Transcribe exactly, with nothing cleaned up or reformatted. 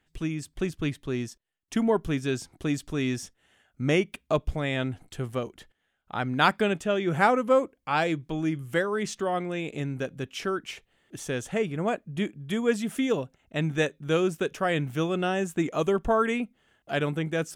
please, please, please, please, two more pleases, please, please, make a plan to vote. I'm not going to tell you how to vote. I believe very strongly in that the church says, hey, you know what? Do do as you feel. And that those that try and villainize the other party, I don't think that's